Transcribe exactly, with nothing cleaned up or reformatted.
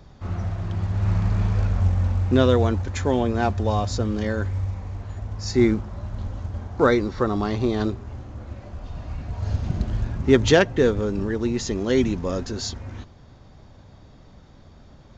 Another one patrolling that blossom there. See, right in front of my hand. The objective in releasing ladybugs is